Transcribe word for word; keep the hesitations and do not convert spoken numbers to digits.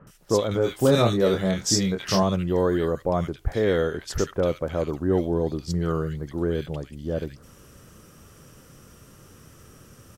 So, and the Flynn, on the other hand, seeing that Tron and Yori are a bonded pair, it's tripped out by how the real world is mirroring the grid, like, yet again.